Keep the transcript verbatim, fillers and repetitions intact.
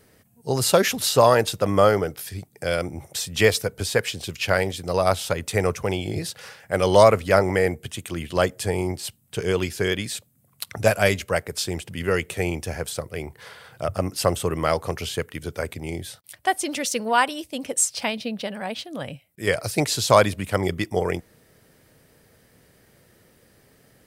Well, the social science at the moment um, suggests that perceptions have changed in the last, say, ten or twenty years, and a lot of young men, particularly late teens to early thirties, that age bracket seems to be very keen to have something, uh, um, some sort of male contraceptive that they can use. That's interesting. Why do you think it's changing generationally? Yeah, I think society's becoming a bit more in